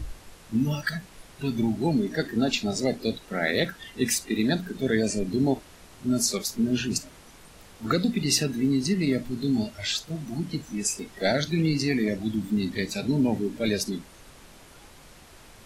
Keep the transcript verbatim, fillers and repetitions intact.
Ну а как по-другому и как иначе назвать тот проект, эксперимент, который я задумал над собственной жизнью? В году пятьдесят две недели я подумал, а что будет, если каждую неделю я буду внедрять одну новую полезную